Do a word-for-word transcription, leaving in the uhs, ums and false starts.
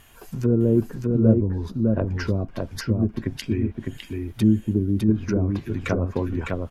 The lake the levels, levels have dropped have significantly, significantly due to the recent drought in California. California.